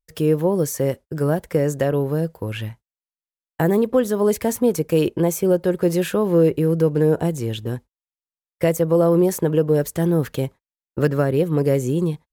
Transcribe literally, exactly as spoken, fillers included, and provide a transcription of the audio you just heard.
короткие волосы, гладкая здоровая кожа. Она не пользовалась косметикой, носила только дешевую и удобную одежду. Катя была уместна в любой обстановке. Во дворе, в магазине,